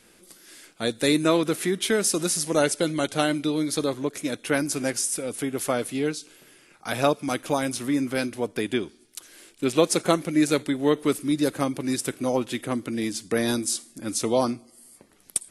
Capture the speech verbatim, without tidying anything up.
Right? They know the future, so this is what I spend my time doing, sort of looking at trends the next uh, three to five years. I help my clients reinvent what they do. There's lots of companies that we work with, media companies, technology companies, brands, and so on.